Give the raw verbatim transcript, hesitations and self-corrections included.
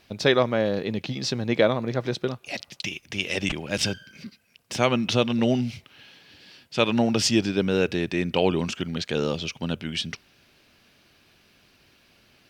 Man taler om, at energien simpelthen ikke er der, når man ikke har flere spillere. Ja, det, det er det jo. Altså, så er, man, så er der nogen, så er der nogen, der siger det der med, at det, det er en dårlig undskyldning med skader, og så skulle man have bygget sin